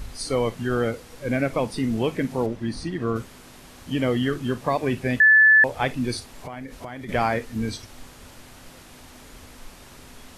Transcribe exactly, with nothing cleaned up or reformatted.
So if you're a, an N F L team looking for a receiver, you know, you're you're probably thinking, well, I can just find find a guy in this